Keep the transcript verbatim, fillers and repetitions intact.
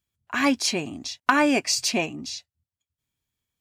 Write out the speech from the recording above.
I change. I exchange.